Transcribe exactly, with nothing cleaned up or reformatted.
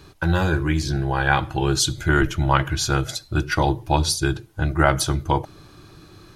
Another reason why Apple is superior to Microsoft, the troll posted and grabbed some pop.